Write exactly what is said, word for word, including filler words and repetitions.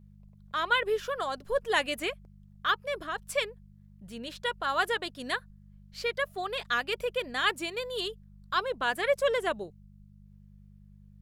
আমার ভীষণ অদ্ভুত লাগে যে আপনি ভাবছেন জিনিসটা পাওয়া যাবে কিনা সেটা ফোনে আগে থেকে না জেনে নিয়েই আমি বাজারে চলে যাব।